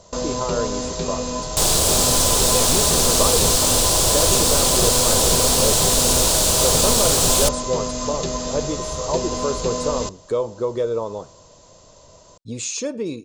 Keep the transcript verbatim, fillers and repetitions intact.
be hiring you for products. If you can provide it, that means after this time is replacement. So if somebody just wants product, I'd be the, I'll be the first one to tell them, go, go get it online. You should be